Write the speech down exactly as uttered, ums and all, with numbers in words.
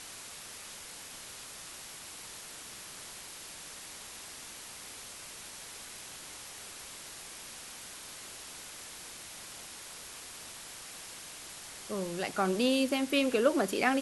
Ừ, lại còn đi xem phim cái lúc mà chị đang đi